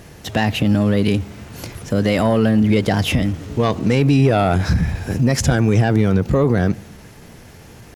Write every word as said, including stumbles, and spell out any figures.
inspection already. So they all learned readjustment. Well, maybe uh, next time we have you on the program,